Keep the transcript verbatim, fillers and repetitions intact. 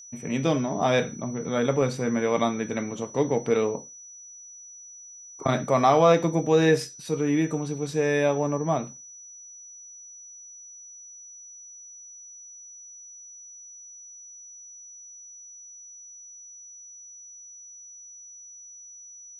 Infinitos, ¿no? A ver, aunque la isla puede ser medio grande y tener muchos cocos, pero con, con agua de coco puedes sobrevivir como si fuese agua normal.